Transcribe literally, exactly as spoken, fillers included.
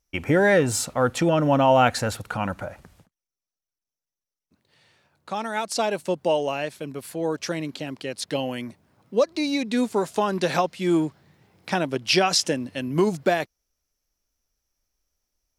Here is our two-on-one all access with Connor Pay. Connor, outside of football life and before training camp gets going, what do you do for fun to help you kind of adjust and, and move back